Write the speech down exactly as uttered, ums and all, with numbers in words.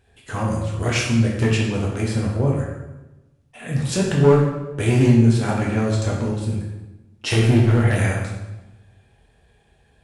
Collins rushed from the kitchen with a basin of water, and set to work bathing Miss Abigail's temples and chafing her hands.